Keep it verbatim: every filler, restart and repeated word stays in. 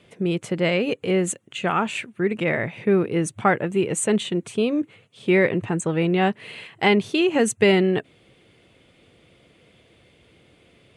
Me today is Josh Rudiger, who is part of the Ascension team here in Pennsylvania, and he has been